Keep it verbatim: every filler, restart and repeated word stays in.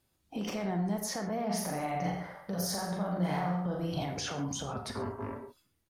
Ik kin him net sa bêst rêde, dat sa dwaande helpe wie him soms wat.